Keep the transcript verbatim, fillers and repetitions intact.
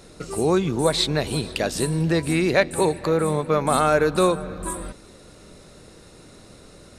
कोई वश नहीं क्या जिंदगी है ठोकरों पे मार दो।